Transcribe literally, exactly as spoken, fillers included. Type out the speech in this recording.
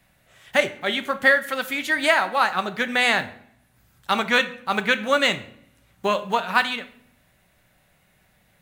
Hey, are you prepared for the future? Yeah, why? I'm a good man. I'm a good, I'm a good woman. Well, what, how do you...